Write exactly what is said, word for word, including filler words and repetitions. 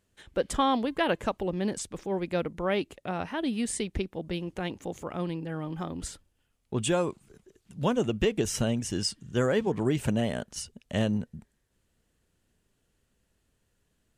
But, Tom, we've got a couple of minutes before we go to break. Uh, how do you see people being thankful for owning their own homes? Well, Joe, one of the biggest things is they're able to refinance. And